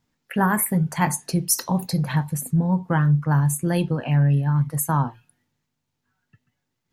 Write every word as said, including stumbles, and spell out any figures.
Glass and test tubes often have a small ground glass label area on the side.